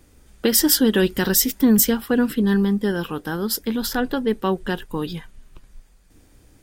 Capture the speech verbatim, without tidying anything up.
Pese a su heroica resistencia, fueron finalmente derrotados en los Altos de Paucarcolla.